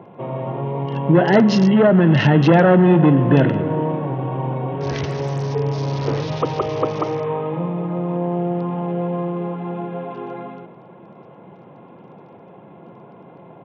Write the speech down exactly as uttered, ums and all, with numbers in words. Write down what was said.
وأجزي من هجرني بالبر.